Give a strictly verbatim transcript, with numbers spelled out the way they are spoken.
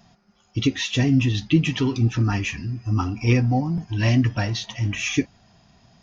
It exchanges digital information among airborne, land-based and ship.